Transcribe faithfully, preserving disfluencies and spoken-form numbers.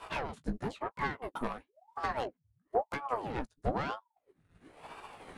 How often does your partner cry? Fine. When do you have to do it?